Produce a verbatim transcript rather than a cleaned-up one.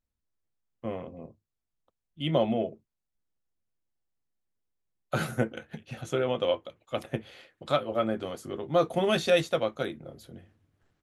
うんうん。今もういや、それはまだわか、わかんない、わか、わかんないと思いますけど、まあ、この前試合したばっかりなんですよね。